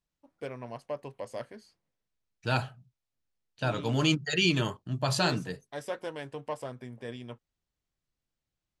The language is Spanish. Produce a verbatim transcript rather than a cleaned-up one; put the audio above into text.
pero nomás para tus pasajes. Claro, claro, como un Y interino, un es pasante. exactamente un pasante interino.